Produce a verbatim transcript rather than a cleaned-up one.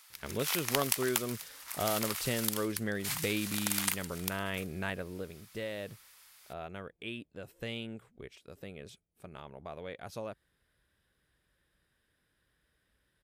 Um, let's just run through them. Uh, number ten, Rosemary's Baby. Number nine, Night of the Living Dead. Uh, number eight, The Thing, which The Thing is phenomenal, by the way. I saw that